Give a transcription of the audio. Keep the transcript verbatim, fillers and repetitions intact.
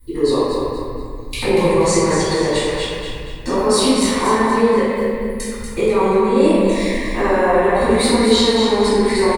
du besoin. Comprendre ces pratiques de tâches. Donc ensuite, Android étant donné, euh, la production des chaînes augmente de plus en